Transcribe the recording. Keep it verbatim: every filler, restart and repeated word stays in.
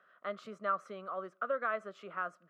and she's now seeing all these other guys that she has